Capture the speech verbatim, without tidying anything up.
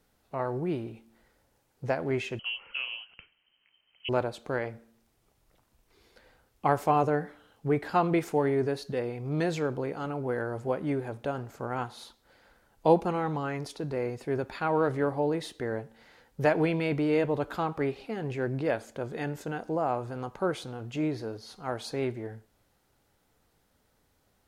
are we that we should? Let us pray. Our Father, we come before you this day miserably unaware of what you have done for us. Open our minds today through the power of your Holy Spirit, that we may be able to comprehend your gift of infinite love in the person of Jesus, our Savior.